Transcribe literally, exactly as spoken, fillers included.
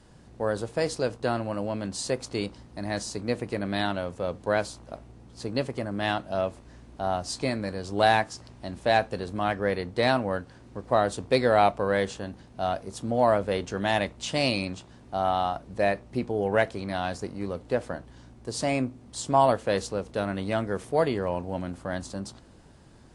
Whereas a facelift done when a woman's sixty and has significant amount of uh, breast, uh, significant amount of uh, skin that is lax and fat that is migrated downward requires a bigger operation. Uh, it's more of a dramatic change uh, that people will recognize that you look different. The same smaller facelift done on a younger forty-year-old woman, for instance,